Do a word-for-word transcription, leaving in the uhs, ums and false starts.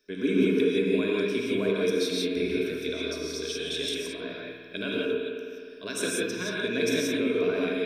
Believe that they wanted to keep the white guys that she should pay her fifty dollars for position. She has to fly. Another. Well, I said, the time, the next time you go to buy